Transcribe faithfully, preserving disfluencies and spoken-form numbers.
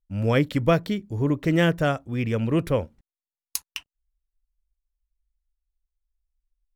Mwai Kibaki, Uhuru Kenyatta, William Ruto.